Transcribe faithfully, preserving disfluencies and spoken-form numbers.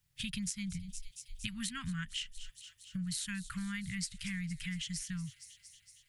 She consented. It was not much, and was so kind as to carry the cash herself.